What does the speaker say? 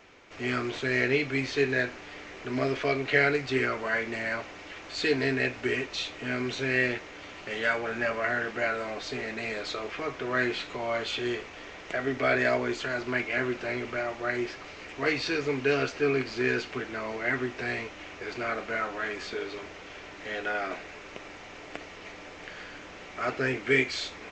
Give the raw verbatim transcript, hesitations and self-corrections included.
You know what I'm saying? He be sitting at the motherfucking county jail right now, sitting in that bitch, you know what I'm saying? And y'all would have never heard about it on C N N. So fuck the race card shit. Everybody always tries to make everything about race. Racism does still exist, but no, everything is not about racism. And uh, I think Vic's